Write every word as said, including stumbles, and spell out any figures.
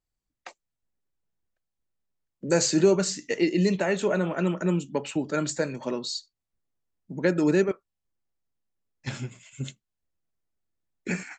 بس اللي هو بس اللي انت عايزه، انا انا انا مبسوط، انا مستني وخلاص. بجد وده يبقى